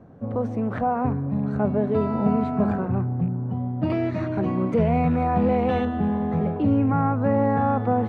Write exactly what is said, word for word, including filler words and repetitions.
פה שמחה, חברים ומשפחה, אני מודה מהלב לאמא ואבא